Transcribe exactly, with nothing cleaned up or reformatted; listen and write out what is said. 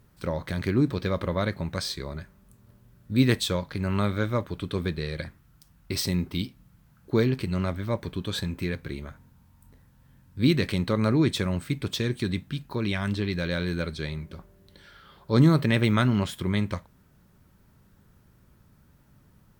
Mostrò che anche lui poteva provare compassione. Vide ciò che non aveva potuto vedere e sentì quel che non aveva potuto sentire prima. Vide che intorno a lui c'era un fitto cerchio di piccoli angeli dalle ali d'argento. Ognuno teneva in mano uno strumento a